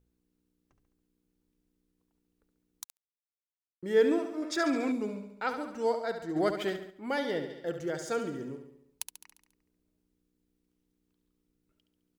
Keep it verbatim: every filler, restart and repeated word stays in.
Mienu nkyemu num ahodoɔ aduowɔtwe mayen aduasa mienu.